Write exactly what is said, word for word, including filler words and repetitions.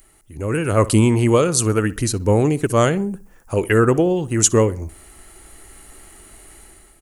You noted how keen he was with every piece of bone he could find, how irritable he was growing.